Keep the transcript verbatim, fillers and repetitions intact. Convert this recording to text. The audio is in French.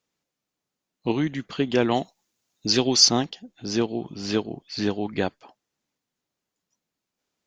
Rue du Pré Galant, zéro cinq, zéro zéro zéro Gap